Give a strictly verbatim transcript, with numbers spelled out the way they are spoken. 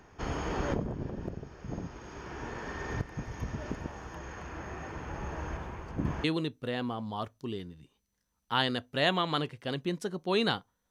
దేవుని ప్రేమ మార్పులేనిది. ఆయన ప్రేమ మనకి కనిపించకపోయినా